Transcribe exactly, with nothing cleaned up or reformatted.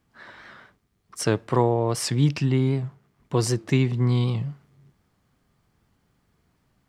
Це про світлі, позитивні